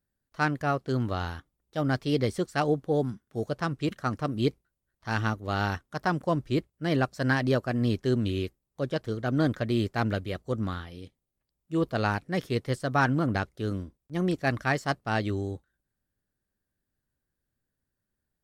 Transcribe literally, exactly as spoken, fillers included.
ท่านกล่าวเติมว่าเจ้าหน้าที่ได้ศึกษาอบรมผู้กระทำผิดข้างทำอิฐถ้าหากว่ากระทำความผิดในลักษณะเดียวกันนี้ตืมอีกก็จะถูกดำเนินคดีตามระเบียบกฎหมายอยู่ตลาดในเขตเทศบาลเมืองดักจึงยังมีการขายสัตว์ป่าอยู่